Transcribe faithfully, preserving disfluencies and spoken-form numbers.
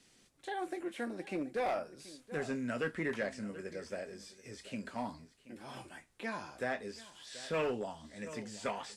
Which I don't think Return of the King does. There's another Peter Jackson movie that does that, is, is King Kong. Oh my god. That is so long, and it's exhausting.